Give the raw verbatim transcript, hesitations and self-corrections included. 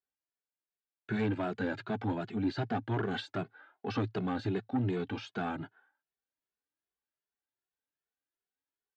Pyhinvaeltajat kapuavat yli sata porrasta osoittamaan sille kunnioitustaan.